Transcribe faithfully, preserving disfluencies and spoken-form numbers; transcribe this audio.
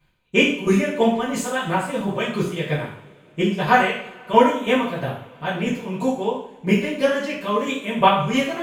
ᱤᱧ courier company ᱥᱟᱞᱟᱜ ᱱᱟᱥᱮ ᱦᱚᱸ ᱵᱟᱹᱧ ᱠᱩᱥᱤ ᱟᱠᱟᱱᱟ ᱾ ᱤᱧ ᱞᱟᱦᱟᱨᱮ ᱠᱟᱹᱣᱰᱤᱧ ᱮᱢ ᱟᱠᱟᱫᱟ ᱟᱨ ᱱᱤᱛ ᱩᱱᱠᱩ ᱠᱚ ᱢᱤᱛᱟᱹᱧ ᱠᱟᱱᱟ ᱡᱮ ᱠᱟᱹᱣᱰᱤ ᱮᱢ ᱵᱟᱝ ᱦᱩᱭ ᱟᱠᱟᱱᱟ ᱾